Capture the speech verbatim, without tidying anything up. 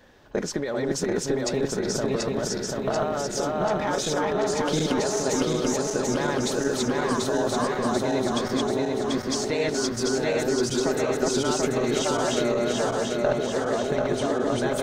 I think it's going to be, maybe it's the seventeenth of December. My passion is to keep the man, spirits, man, souls, the beginning of Jesus, the beginning of Jesus, standards, standards, that's not tradition. I think it's our